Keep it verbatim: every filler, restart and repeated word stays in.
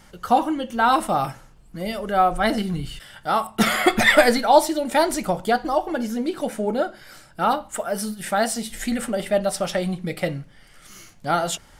Kochen mit Lava. Ne, oder weiß ich nicht. Ja, er sieht aus wie so ein Fernsehkoch. Die hatten auch immer diese Mikrofone. Ja, also ich weiß nicht, viele von euch werden das wahrscheinlich nicht mehr kennen. Ja, das